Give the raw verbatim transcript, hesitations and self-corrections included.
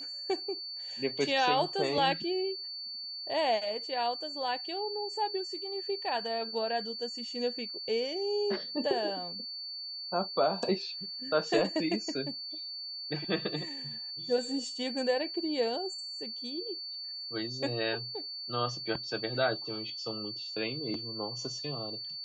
Depois tinha que altas entende... lá que... É, tinha altas lá que eu não sabia o significado. Agora, adulta assistindo, eu fico, eita! Rapaz, tá certo isso? Eu assisti quando era criança, isso aqui. Pois é. Nossa, pior que isso é verdade. Tem uns que são muito estranhos mesmo, nossa senhora.